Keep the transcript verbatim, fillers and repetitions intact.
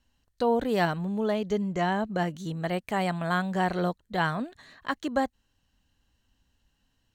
Victoria memulai denda bagi mereka yang melanggar lockdown akibat